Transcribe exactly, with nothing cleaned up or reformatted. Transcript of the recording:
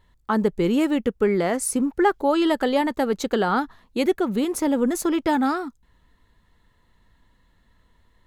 அந்த பெரிய வீட்டுப் பிள்ளை சிம்பிளா கோயில்ல கல்யாணத்த வச்சுக்கலாம், எதுக்கு வீண் செலவுன்னு சொல்லிட்டானா?